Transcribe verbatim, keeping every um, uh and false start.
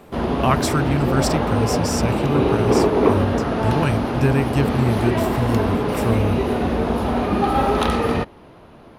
Oxford University Press, a secular press, and boy, did it give me a good feel from